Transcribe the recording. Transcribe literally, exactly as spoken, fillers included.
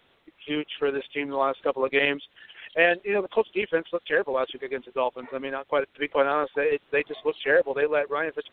huge for this team the last couple of games. And, you know, the Colts defense looked terrible last week against the Dolphins. I mean, not quite, to be quite honest, they, they just looked terrible. They let Ryan Fitzpatrick